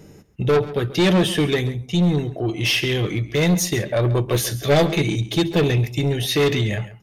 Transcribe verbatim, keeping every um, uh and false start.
Daug patyrusių lenktynininkų išėjo į pensiją arba pasitraukė į kitą lenktynių seriją.